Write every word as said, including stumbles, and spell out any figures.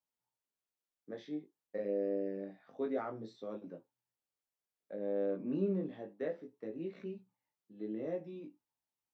ماشي. آه خد يا عم السؤال ده. آه مين الهداف التاريخي لنادي